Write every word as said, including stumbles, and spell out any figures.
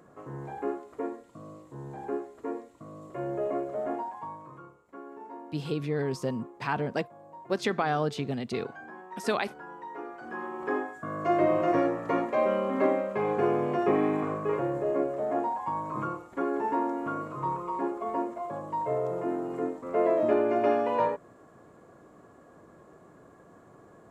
Behaviors and patterns, like what's your biology going to do? So I